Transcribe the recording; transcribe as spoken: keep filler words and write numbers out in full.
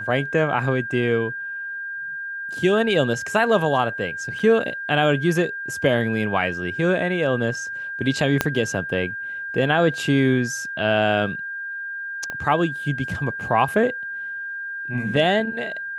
rank them, I would do heal any illness, because I love a lot of things. So heal, and I would use it sparingly and wisely. Heal any illness, but each time you forget something. Then I would choose, um, probably you'd become a prophet. Mm. Then